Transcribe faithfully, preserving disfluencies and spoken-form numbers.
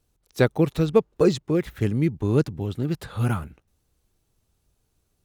ژےٚ کوٚرتھس بہٕ پٔزۍ پٲٹھۍ فلمی بٲتھ بوزنٲوتھ حٲران۔